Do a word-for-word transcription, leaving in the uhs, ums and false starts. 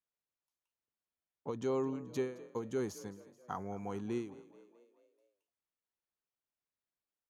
Ọjọ́rú jẹ́ ọjọ́ ìsinmi àwọn ọmọ ilé-ìwé.